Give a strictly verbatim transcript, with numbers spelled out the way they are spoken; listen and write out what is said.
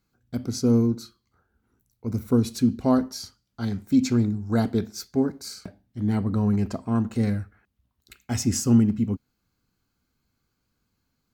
episodes, or the first two parts, I am featuring Rapid Sports. And now we're going into arm care. I see so many people